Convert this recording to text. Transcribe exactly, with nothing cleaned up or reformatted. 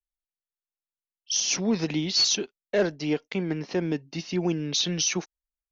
S wudlis ar d-yeqqimen tameddit i win nessen s ufus.